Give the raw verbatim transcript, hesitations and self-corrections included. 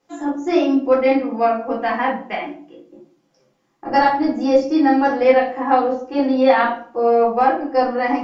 सबसे important work होता है बैंक के लिए। अगर आपने जीएसटी नंबर ले रखा है और उसके लिए आप वर्क कर रहे हैं